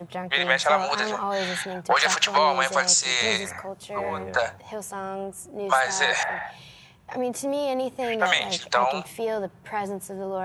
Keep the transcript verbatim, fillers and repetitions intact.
Ele mexe, ela muda. Hoje é futebol, amanhã pode ser luta. Mas é... Justamente, então...